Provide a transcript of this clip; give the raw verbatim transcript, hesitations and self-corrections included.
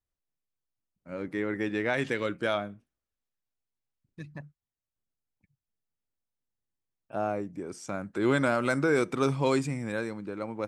Ok, porque llegas y te golpeaban. Ay, Dios santo. Y bueno, hablando de otros hobbies en general, digamos, ya hablamos